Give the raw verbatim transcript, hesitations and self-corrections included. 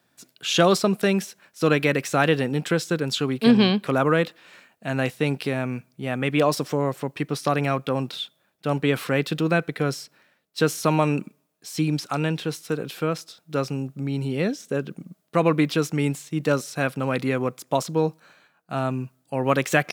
show some things so they get excited and interested, and so we can mm-hmm. collaborate. And I think, um, yeah, maybe also for, for people starting out, don't don't be afraid to do that, because just someone seems uninterested at first doesn't mean he is. That probably just means he does have no idea what's possible, um, or what exactly